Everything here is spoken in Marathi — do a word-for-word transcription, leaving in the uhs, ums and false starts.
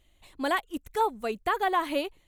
मला इतका वैताग आला आहे.